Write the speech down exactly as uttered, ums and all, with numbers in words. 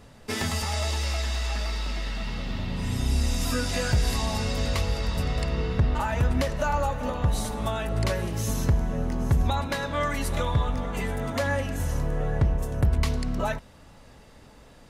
I admit that I've lost my place. My memory's gone erased. Like